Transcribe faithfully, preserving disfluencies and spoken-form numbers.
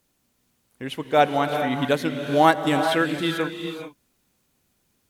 Here's what God wants for you. He doesn't want the uncertainties of